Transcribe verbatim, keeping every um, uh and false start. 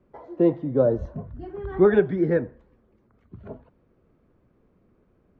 Thank you guys. We're gonna beat him.